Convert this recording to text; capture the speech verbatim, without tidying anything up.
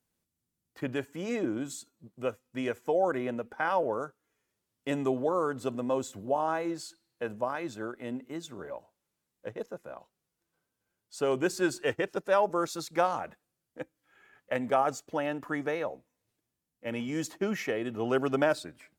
to diffuse the, the authority and the power in the words of the most wise advisor in Israel, Ahithophel. So this is Ahithophel versus God, and God's plan prevailed. And he used Hushai to deliver the message.